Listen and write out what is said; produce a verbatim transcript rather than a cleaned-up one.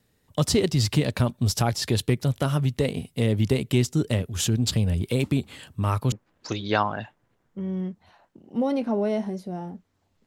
Og til at dissekere kampens taktiske aspekter, der har vi i dag, er vi i dag gæstet af U sytten-træner i A B, Markus. 不一样哎。嗯，莫妮卡我也很喜欢。